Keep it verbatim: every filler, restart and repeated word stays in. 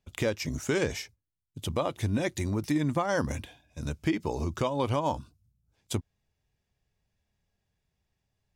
catching fish. It's about connecting with the environment and the people who call it home.